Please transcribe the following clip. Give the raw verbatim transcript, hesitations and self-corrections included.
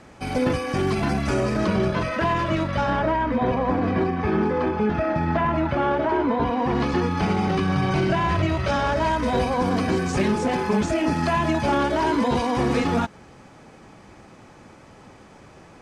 Radio Páramo, Radio Páramo, Radio Páramo, cent set punt cinc, Radio Páramo.